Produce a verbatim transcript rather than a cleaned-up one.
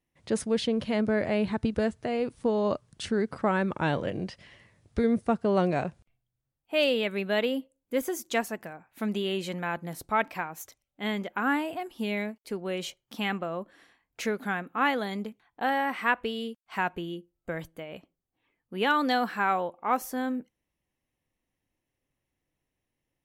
Just wishing Cambo a happy birthday for True Crime Island. Boom fuckalunga. Hey everybody, this is Jessica from the Asian Madness podcast, and I am here to wish Cambo, True Crime Island, a happy, happy birthday. We all know how awesome